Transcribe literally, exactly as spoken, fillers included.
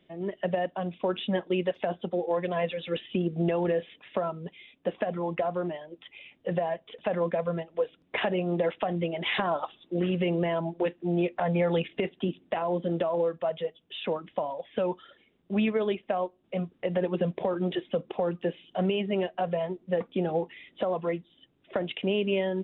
that unfortunately the festival organizers received notice from the federal government that federal government was cutting their funding in half, leaving them with ne- a nearly fifty thousand dollars budget shortfall. So we really felt im- that it was important to support this amazing event that, you know, celebrates French Canadians